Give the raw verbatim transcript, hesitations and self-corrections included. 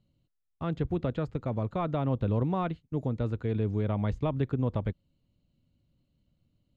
A început această cavalcadă a notelor mari, nu contează că elevul era mai slab decât nota pe